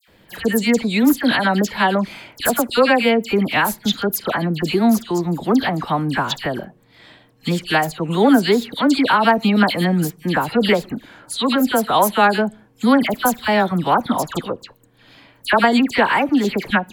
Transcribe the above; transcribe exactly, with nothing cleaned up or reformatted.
kritisierte jüngst in einer Mitteilung, dass das Bürgergeld den ersten Schritt zu einem bedingungslosen Grundeinkommen darstelle. Nichtleistung lohne sich und die ArbeitnehmerInnen müssten dafür blechen. So Günsters Aussage, nur in etwas freieren Worten ausgedrückt. Dabei liegt der eigentliche Knackpunkt